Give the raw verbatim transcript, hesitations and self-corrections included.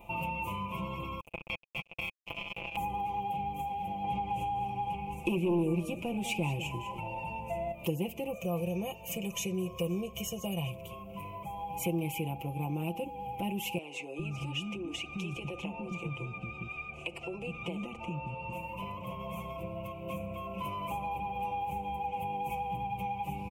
Οι δημιουργοί παρουσιάζουν το δεύτερο πρόγραμμα φιλοξενεί τον Μίκη Θοδωράκη. Σε μια σειρά προγραμμάτων παρουσιάζει ο ίδιος τη μουσική και τα τραγούδια του. Εκπομπή τέταρτη.